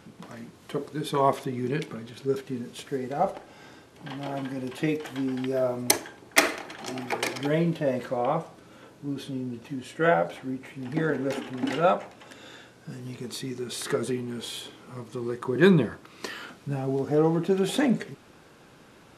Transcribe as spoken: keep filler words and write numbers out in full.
I took this off the unit by just lifting it straight up. And now I'm going to take the, um, the drain tank off, loosening the two straps, reaching here and lifting it up. And you can see the scuzziness of the liquid in there. Now we'll head over to the sink.